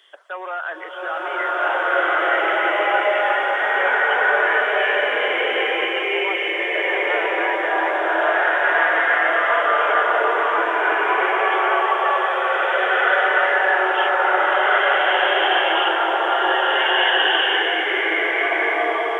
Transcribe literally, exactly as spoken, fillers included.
الثورة الإسلامية